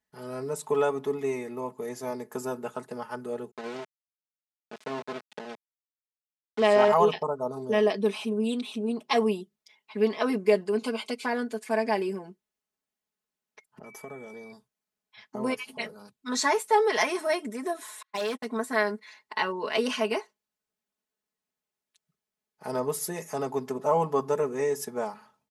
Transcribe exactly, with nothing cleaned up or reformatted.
أنا الناس كلها بتقول لي اللغة كويسة يعني كذا دخلت مع حد وقال لي بس أنا ما جربتش بس لا لا هاحاول لا أتفرج عليهم لا يعني. لا دول حلوين حلوين قوي، حلوين قوي بجد، وانت محتاج فعلا تتفرج عليهم. هاتفرج عليهم، هاحاول أتفرج عليهم. ومش عايز تعمل اي هواية جديدة في حياتك مثلا او اي حاجة؟ أنا بُصّي، أنا كنت الأول باتدرب إيه سباحة.